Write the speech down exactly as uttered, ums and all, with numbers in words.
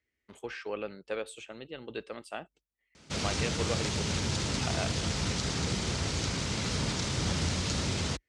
نخش ولا نتابع السوشيال ميديا لمده ثمان ساعات، وبعد كده كل واحد يكون حقق